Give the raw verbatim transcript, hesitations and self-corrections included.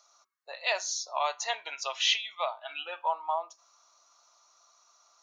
The S are attendants of Shiva and live on Mount